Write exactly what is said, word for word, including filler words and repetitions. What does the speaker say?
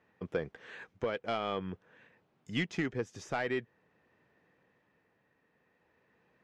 something. But um, YouTube has decided